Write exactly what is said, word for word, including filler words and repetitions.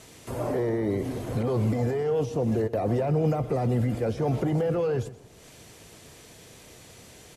eh, los videos donde habían una planificación primero de